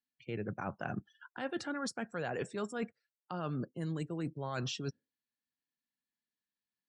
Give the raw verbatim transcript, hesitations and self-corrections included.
about them. I have a ton of respect for that. It feels like um, in Legally Blonde, she was